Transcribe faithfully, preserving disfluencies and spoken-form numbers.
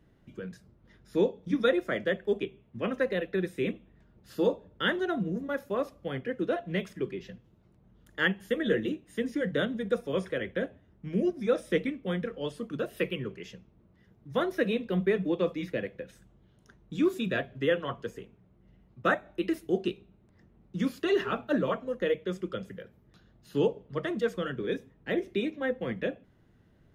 sequence. So you verified that, okay, one of the character is same. So I'm going to move my first pointer to the next location. And similarly, since you're done with the first character, move your second pointer also to the second location. Once again, compare both of these characters. You see that they are not the same, but it is okay. You still have a lot more characters to consider. So what I'm just going to do is I will take my pointer